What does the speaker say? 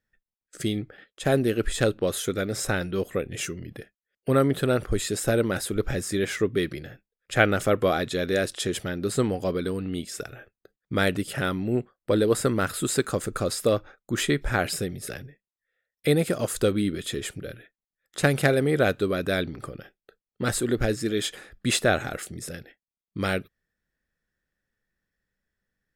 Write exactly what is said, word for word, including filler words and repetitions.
فیلم چند دقیقه پیش از باز شدن صندوق را نشون میده. اونا میتونن پشت سر مسئول پذیرش رو ببینن. چند نفر با عجله از چشمانداز مقابل اون میگذرند. مردی کم‌مو با لباس مخصوص کافه کاستا گوشه پرسه میزنه. عینک آفتابی به چشم داره. چند کلمه رد و بدل میکنند. مسئول پذیرش بیشتر حرف میزنه. مرد